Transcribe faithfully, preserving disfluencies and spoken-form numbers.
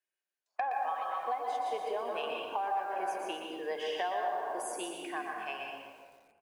Irvine pledged to donate part of his fee to the Shell the Sea campaign.